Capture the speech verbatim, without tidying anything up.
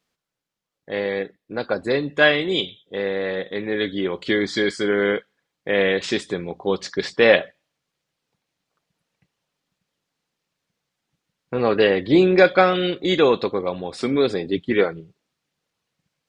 えー、なんか全体に、えーエネルギーを吸収する、えーシステムを構築して、なので、銀河間移動とかがもうスムーズにできるように